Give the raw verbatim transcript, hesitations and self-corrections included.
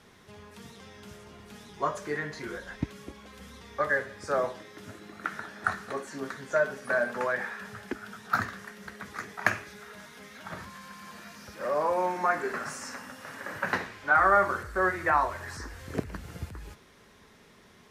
let's get into it. Okay, so let's see what's inside this bad boy. Oh my goodness. Now remember, thirty dollars.